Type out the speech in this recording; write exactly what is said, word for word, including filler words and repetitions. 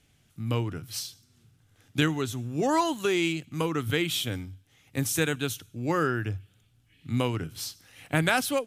motives. There was worldly motivation instead of just word motives. And that's what